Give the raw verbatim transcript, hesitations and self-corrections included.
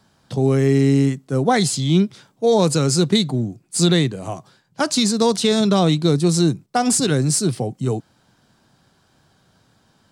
腿的外形或者是屁股之类的哈，它其实都牵涉到一个，就是当事人是否有